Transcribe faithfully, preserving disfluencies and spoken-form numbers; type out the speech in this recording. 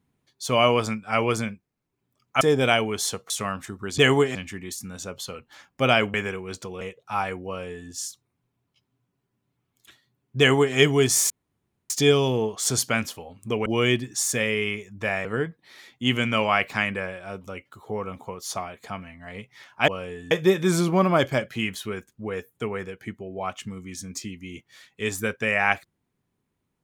So I wasn't, I wasn't, I'd say that I was Stormtroopers. They were introduced in this episode, but I way that it was delayed. I was, there were, it was still suspenseful. The way I would say that, even though I kind of like quote unquote saw it coming, right? I was, this is one of my pet peeves with, with the way that people watch movies and T V is that they act